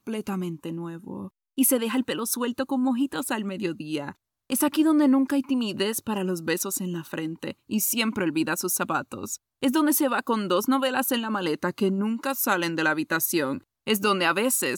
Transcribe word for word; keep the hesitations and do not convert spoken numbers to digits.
completamente nuevo y se deja el pelo suelto con mojitos al mediodía. Es aquí donde nunca hay timidez para los besos en la frente y siempre olvida sus zapatos. Es donde se va con dos novelas en la maleta que nunca salen de la habitación. Es donde a veces